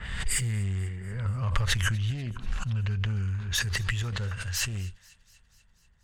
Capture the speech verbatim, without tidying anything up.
et en particulier de, de cet épisode assez